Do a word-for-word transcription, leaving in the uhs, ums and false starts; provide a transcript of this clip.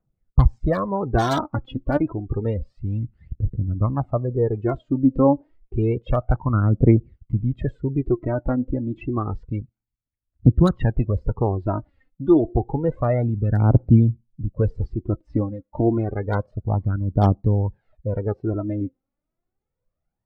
passiamo da accettare i compromessi, perché una donna fa vedere già subito che chatta con altri, ti dice subito che ha tanti amici maschi e tu accetti questa cosa, dopo come fai a liberarti di questa situazione? Come il ragazzo qua che ha notato, il ragazzo della mail,